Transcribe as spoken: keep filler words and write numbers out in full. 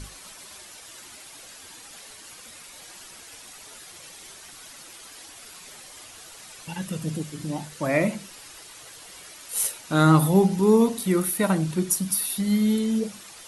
Attends, attends, attends. Ouais. Un robot qui a offert à une petite fille